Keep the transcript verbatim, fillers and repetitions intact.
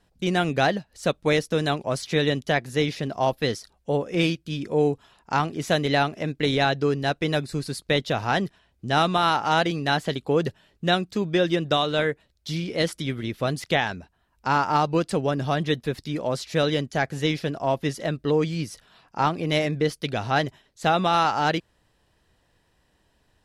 Tinanggal sa pwesto ng Australian Taxation Office o A T O ang isa nilang empleyado na pinagsususpetsahan na maaaring nasa likod ng two billion dollars G S T refund scam. Aabot sa one hundred fifty Australian Taxation Office employees ang ine-imbestigahan sa maaaring